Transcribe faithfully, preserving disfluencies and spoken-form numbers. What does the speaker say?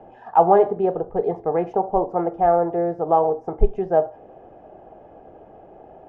I wanted to be able to put inspirational quotes on the calendars along with some pictures of